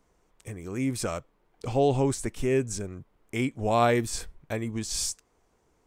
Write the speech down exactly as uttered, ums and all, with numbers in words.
and he leaves a whole host of kids and eight wives, and he was